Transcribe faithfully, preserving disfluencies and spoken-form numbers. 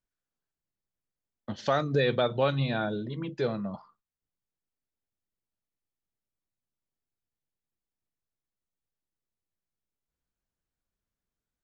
¿Fan de Bad Bunny al límite o no?